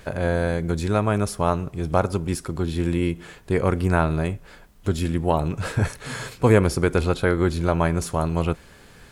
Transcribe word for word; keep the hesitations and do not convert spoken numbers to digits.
E, Godzilla Minus One jest bardzo blisko Godzilli tej oryginalnej, Godzilli One. Powiemy sobie też, dlaczego Godzilla Minus One. Może